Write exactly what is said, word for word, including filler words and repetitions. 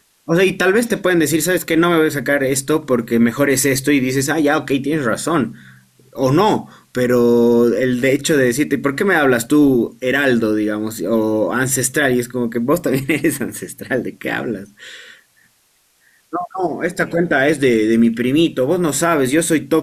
O sea, y tal vez te pueden decir, ¿sabes qué? No me voy a sacar esto porque mejor es esto y dices, ah, ya, ok, tienes razón. O no, pero el de hecho de decirte, ¿por qué me hablas tú, Heraldo, digamos, o ancestral? Y es como que vos también eres ancestral, ¿de qué hablas? No, no, esta cuenta es de, de mi primito, vos no sabes, yo soy top